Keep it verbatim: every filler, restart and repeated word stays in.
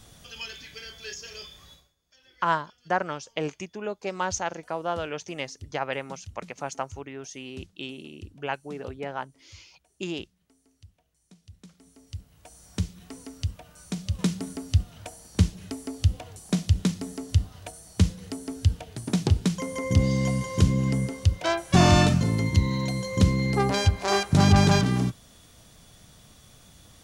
a darnos el título que más ha recaudado en los cines, ya veremos, porque Fast and Furious y, y Black Widow llegan, y